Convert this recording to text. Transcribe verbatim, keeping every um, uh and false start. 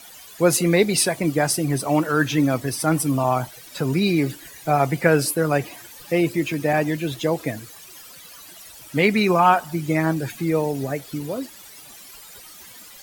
was he maybe second-guessing his own urging of his sons-in-law to leave uh, because they're like, hey, future dad, you're just joking. Maybe Lot began to feel like he was